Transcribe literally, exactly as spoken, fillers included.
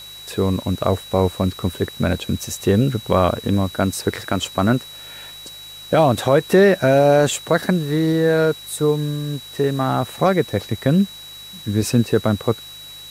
und Aufbau von Konfliktmanagementsystemen. Das war immer ganz, wirklich ganz spannend. Ja, und heute äh, sprechen wir zum Thema Fragetechniken. Wir sind hier beim Pod-